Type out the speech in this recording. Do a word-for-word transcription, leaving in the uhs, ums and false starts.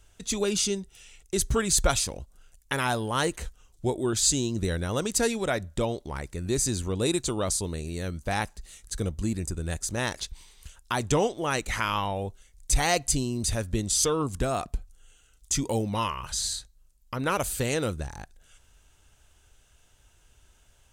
situation is pretty special, and I like what we're seeing there. Now, let me tell you what I don't like, and this is related to WrestleMania. In fact, it's going to bleed into the next match. I don't like how tag teams have been served up to Omos. I'm not a fan of that.